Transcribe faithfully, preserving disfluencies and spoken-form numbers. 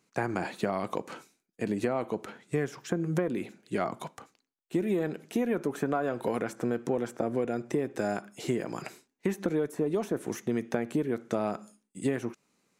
tämä Jaakob, eli Jaakob, Jeesuksen veli Jaakob. Kirjeen kirjoituksen ajankohdasta me puolestaan voidaan tietää hieman. Historioitsija Josefus nimittäin kirjoittaa Jeesuksen